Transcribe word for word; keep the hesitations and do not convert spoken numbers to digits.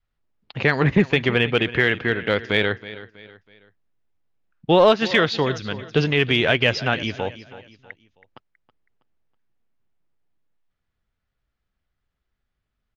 I can't really think of anybody peer-to-peer to Darth Vader. Well, let's just hear a swordsman. Doesn't need to be, I guess, not evil.